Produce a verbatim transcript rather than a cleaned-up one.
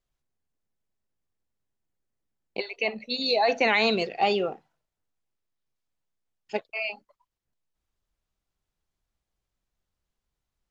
اللي كان فيه ايتن عامر، ايوه. فاكراه.